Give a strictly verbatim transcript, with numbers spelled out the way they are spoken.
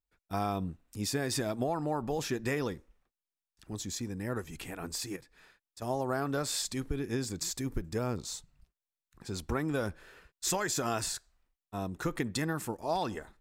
Um, he says, uh, more and more bullshit daily. Once you see the narrative, you can't unsee it. It's all around us. Stupid it is that stupid does. He says, bring the soy sauce, um, cooking dinner for all you.